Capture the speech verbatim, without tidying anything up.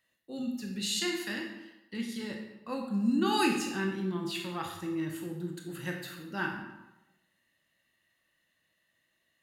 om te beseffen dat je ook nooit aan iemands verwachtingen voldoet of hebt voldaan.